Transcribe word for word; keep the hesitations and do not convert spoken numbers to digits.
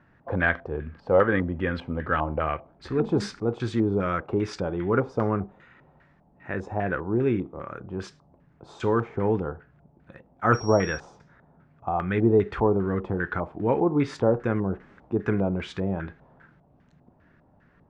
connected. So everything begins from the ground up. So let's just let's just use a case study. What if someone has had a really uh, just sore shoulder, arthritis? Uh, maybe they tore the rotator cuff. What would we start them or get them to understand?